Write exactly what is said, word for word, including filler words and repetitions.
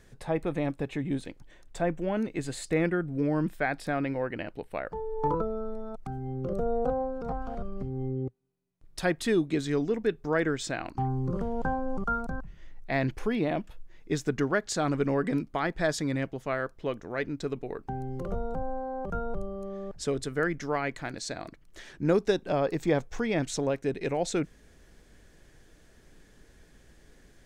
type of amp that you're using. Type one is a standard warm, fat-sounding organ amplifier. Type two gives you a little bit brighter sound. And preamp is the direct sound of an organ bypassing an amplifier plugged right into the board. So it's a very dry kind of sound. Note that uh, if you have preamp selected, it also